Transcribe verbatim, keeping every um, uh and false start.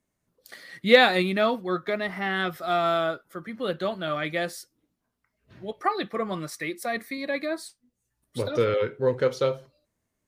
Yeah, and you know, we're gonna have uh, for people that don't know, I guess we'll probably put them on the stateside feed. I guess what stuff. The World Cup stuff.